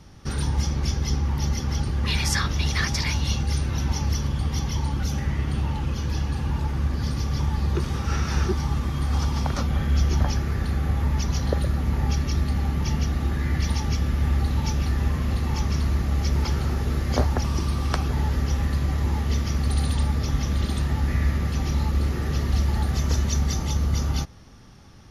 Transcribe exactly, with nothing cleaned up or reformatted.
मेरे सामने ही नाच रही है।